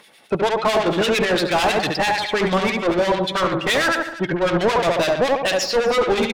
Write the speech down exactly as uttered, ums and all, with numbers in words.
The book called The Millionaire's Guide to Tax-Free Money for Long-Term Care. You can learn more about that book at silver leaf